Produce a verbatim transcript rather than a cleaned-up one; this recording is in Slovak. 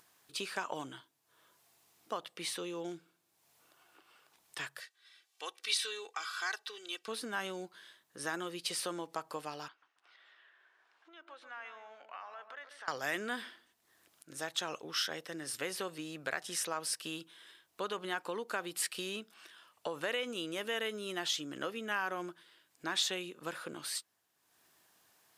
Ticha on. Podpisujú. Tak, podpisujú a chartu nepoznajú, zanovite som opakovala. Nepoznajú, ale predsa len, začal už aj ten zväzový, bratislavský, podobne ako Lukavický, o verení, neverení našim novinárom našej vrchnosti.